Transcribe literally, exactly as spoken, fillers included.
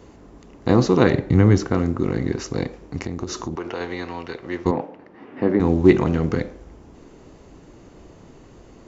And also like in a way it's kind of good I guess, like you can go scuba diving and all that without having a weight on your back.